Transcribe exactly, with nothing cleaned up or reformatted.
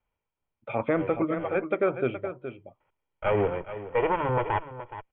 انت حرفيا بتاكل فاهم حته كده بتشبع. ايوه ايوه تقريبا لما تعب